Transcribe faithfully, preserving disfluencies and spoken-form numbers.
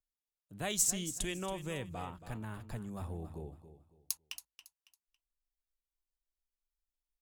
Thaisi twe Novemba kana kanyua hongo.